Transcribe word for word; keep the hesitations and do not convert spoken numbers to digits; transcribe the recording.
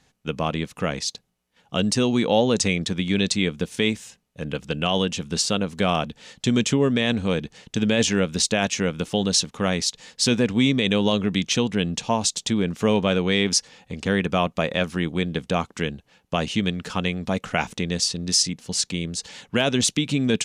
the body of Christ, until we all attain to the unity of the faith and of the knowledge of the Son of God, to mature manhood, to the measure of the stature of the fullness of Christ, so that we may no longer be children tossed to and fro by the waves, and carried about by every wind of doctrine, by human cunning, by craftiness and deceitful schemes, rather speaking the